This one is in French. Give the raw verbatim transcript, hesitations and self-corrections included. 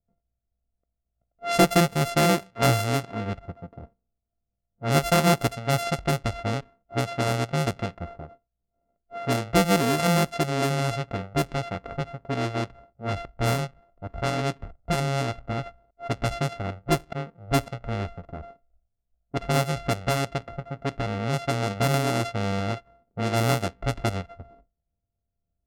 Certaines personnes agissent avec précaution. En observant au quotidien certaines personnes, ils se rendent compte de quelque chose. Qu'elles développent la moitié de l'énergie qu'elles dépensent à critiquer les autres ou à se plaindre, à travailler pour terminer leur tâche, ces personnes sont beaucoup, beaucoup plus efficaces. Il faut juste arrêter de critiquer permet non seulement d'améliorer son image, mais également d'être plus productif.